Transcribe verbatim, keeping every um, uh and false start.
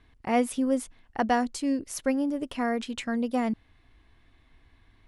As he was about to spring into the carriage, he turned again.